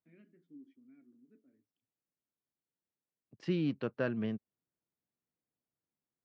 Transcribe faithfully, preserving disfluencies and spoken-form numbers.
Maneras de solucionarlo, ¿no te parece? Sí, totalmente.